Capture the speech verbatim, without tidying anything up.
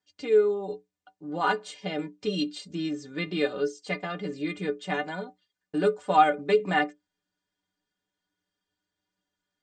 to watch him teach these videos, check out his YouTube channel. Look for Big Mac